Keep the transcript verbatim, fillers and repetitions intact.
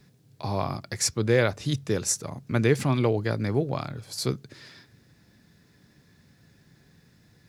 har exploderat hittills då. Men det är från låga nivåer. Så